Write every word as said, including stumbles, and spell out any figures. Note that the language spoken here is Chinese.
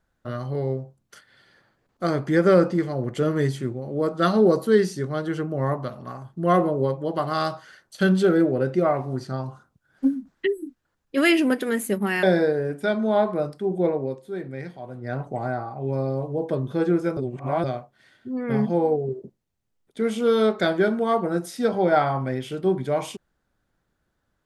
然后呃，别的地方我真没去过。我然后我最喜欢就是墨尔本了。墨尔本我我把它称之为我的第二故乡。你为什么这么喜欢呀？呃，在墨尔本度过了我最美好的年华呀。我我本科就是在那读的，然嗯，后就是感觉墨尔本的气候呀、美食都比较适。